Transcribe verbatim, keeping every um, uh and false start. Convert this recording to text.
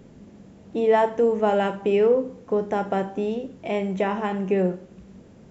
Elattuvalapil Gottipati and Jahangir